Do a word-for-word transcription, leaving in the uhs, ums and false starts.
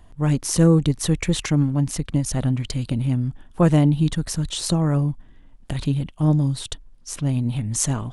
Right so did Sir Tristram when sickness had undertaken him, for then he took such sorrow that he had almost slain himself.